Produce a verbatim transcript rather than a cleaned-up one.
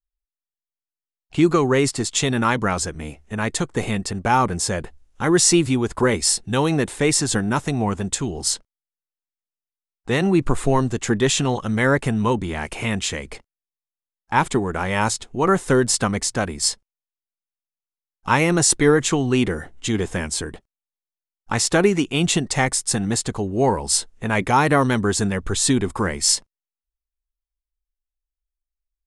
Hugo raised his chin and eyebrows at me, and I took the hint and bowed and said, "I receive you with grace, knowing that faces are nothing more than tools." Then we performed the traditional American Mobiac handshake. Afterward I asked, "What are third stomach studies?" "I am a spiritual leader," Judith answered. "I study the ancient texts and mystical whorls, and I guide our members in their pursuit of grace."